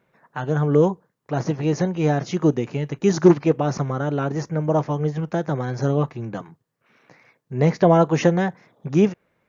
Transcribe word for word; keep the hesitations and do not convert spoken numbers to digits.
अगर हम लोग क्लासिफिकेशन की हायरार्की को देखें तो किस ग्रुप के पास हमारा लार्जेस्ट नंबर ऑफ ऑर्गेनिज्म होता है, तो हमारा आंसर होगा किंगडम। नेक्स्ट हमारा क्वेश्चन है गिव